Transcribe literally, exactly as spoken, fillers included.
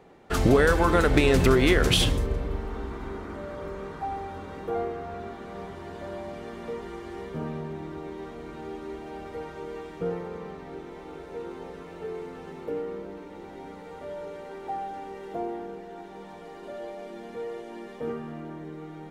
where we're going to be in three years.